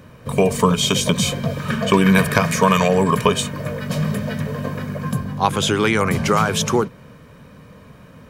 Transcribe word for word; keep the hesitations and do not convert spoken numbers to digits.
Call for assistance, so we didn't have cops running all over the place. Officer Leone drives toward